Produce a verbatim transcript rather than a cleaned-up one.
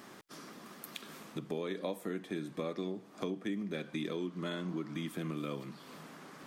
The boy offered his bottle, hoping that the old man would leave him alone.